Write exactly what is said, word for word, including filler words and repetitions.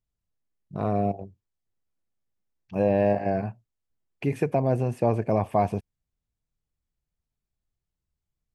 Ah, é. O que que você tá mais ansiosa que ela faça?